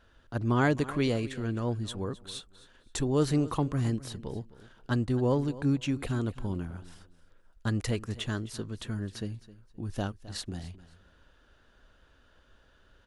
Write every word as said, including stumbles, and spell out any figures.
admire the Creator and all his works, to us incomprehensible, and do all the good you can upon earth, and take the chance of eternity without dismay.